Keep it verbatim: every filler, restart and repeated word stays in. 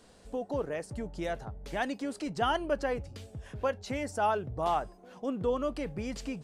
को रेस्क्यू किया था, यानी कि उसकी जान बचाई थी। पर छह साल बाद उन दोनों के बीच की